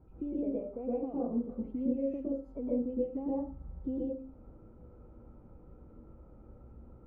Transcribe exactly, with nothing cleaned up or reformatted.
Viele der Cracker- und Kopierschutzentwickler geht